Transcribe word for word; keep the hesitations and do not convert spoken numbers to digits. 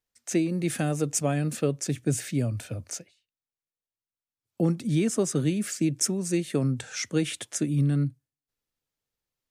zehn, die Verse zweiundvierzig bis vierundvierzig. Und Jesus rief sie zu sich und spricht zu ihnen: